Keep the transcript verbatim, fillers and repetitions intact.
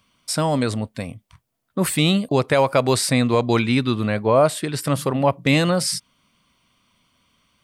ao mesmo tempo. No fim, o hotel acabou sendo abolido do negócio e ele se transformou apenas